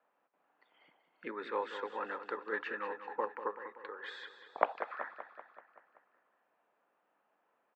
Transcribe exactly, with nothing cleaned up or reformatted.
He was also one of the original corporators of the firm.